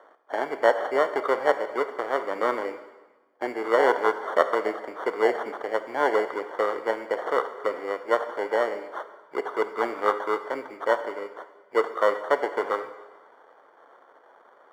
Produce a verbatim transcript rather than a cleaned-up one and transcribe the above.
and that the article had at least to have them only, and the laird would suffer these considerations to have more weight with her than the first pleasure of lustful dalliance, which would bring her to repentance afterwards, would cause trouble to her.